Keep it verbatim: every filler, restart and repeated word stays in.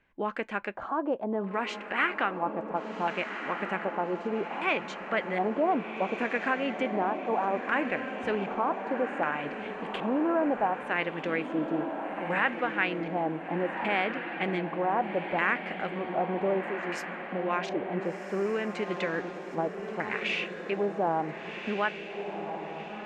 Wakataka Kage and then rushed back on Wakataka Kage, Wakataka Kage to the edge. But then again, Wakataka Kage did not go out either. So he hopped to the side, he came around the back side of Midori Fuji, grabbed behind him and his head, and then grabbed the back of, of Midori Fuji's mawashi and just threw him to the dirt like trash. It was, um, he watched...